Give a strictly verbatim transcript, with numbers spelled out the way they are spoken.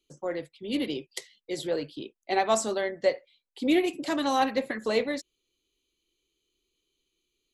supportive community is really key. And I've also learned that community can come in a lot of different flavors.